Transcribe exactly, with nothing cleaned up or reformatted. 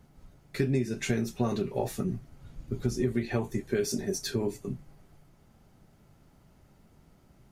Kidneys are transplanted often because every healthy person has two of them.